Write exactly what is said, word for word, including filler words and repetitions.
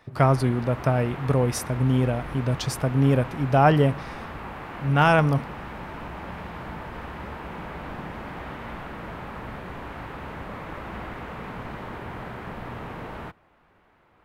ukazuju da taj broj stagnira i da će stagnirati i dalje. Naravno,